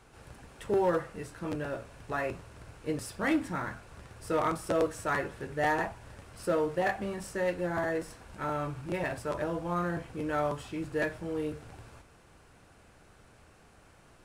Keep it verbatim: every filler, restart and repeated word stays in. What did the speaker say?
tour is coming up like in the springtime. So I'm so excited for that. So that being said, guys, um, yeah, so Elle Varner, you know, she's definitely